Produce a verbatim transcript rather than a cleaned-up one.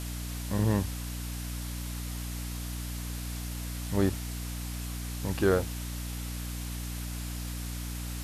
Mhm. Oui. OK, ouais.